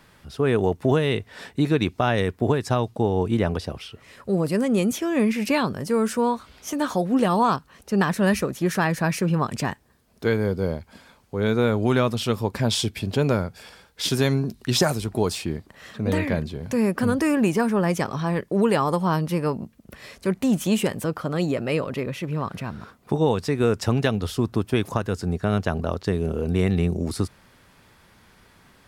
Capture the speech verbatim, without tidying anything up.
所以我不会一个礼拜不会超过一两个小时。我觉得年轻人是这样的，就是说现在好无聊啊，就拿出来手机刷一刷视频网站。对对对，我觉得无聊的时候看视频真的时间一下子就过去，就那种感觉。对，可能对于李教授来讲的话，嗯、无聊的话，这个就是第几选择可能也没有这个视频网站嘛。不过我这个成长的速度最快的是你刚刚讲到这个年龄五十。